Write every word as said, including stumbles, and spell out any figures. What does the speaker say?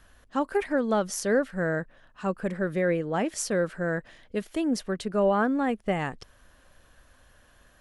How could her love serve her? How could her very life serve her if things were to go on like that?